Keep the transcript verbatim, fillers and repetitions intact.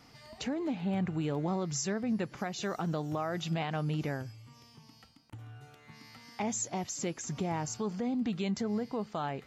Turn the hand wheel while observing the pressure on the large manometer. S F six gas will then begin to liquefy,